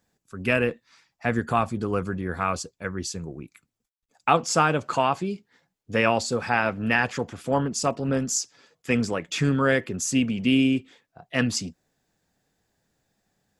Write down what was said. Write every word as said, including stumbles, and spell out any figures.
Forget it. Have your coffee delivered to your house every single week. Outside of coffee, they also have natural performance supplements, things like turmeric and C B D, uh, M C